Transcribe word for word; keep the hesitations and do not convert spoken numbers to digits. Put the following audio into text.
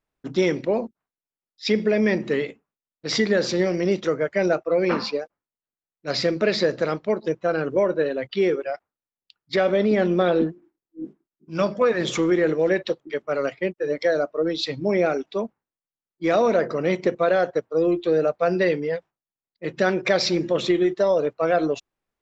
un tiempo, simplemente decirle al señor ministro que acá en la provincia las empresas de transporte están al borde de la quiebra, ya venían mal, no pueden subir el boleto porque para la gente de acá de la provincia es muy alto, y ahora con este parate producto de la pandemia están casi imposibilitados de pagar los